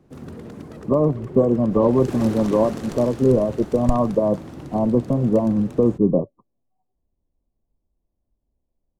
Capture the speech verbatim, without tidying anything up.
Thus, Sergeant Robertson is brought incorrectly as it turned out that Anderson drank himself to death.